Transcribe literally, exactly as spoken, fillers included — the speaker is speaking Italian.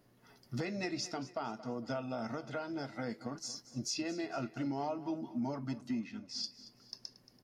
Venne ristampato dalla Roadrunner Records insieme al primo album Morbid Visions.